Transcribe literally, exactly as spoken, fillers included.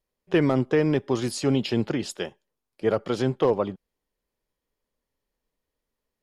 Mantenne posizioni centriste, che rappresentò validamente